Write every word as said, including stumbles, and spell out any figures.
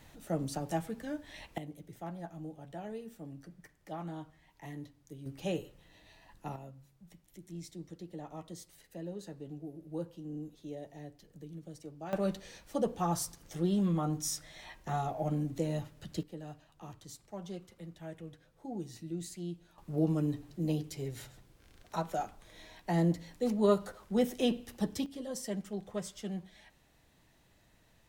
from South Africa, and Epifania Amu-Adari from Ghana and the U K. Uh, th- these two particular artist fellows have been w- working here at the University of Bayreuth for the past three months uh, on their particular artist project entitled Who is Lucy? Woman, Native, Other. And they work with a particular central question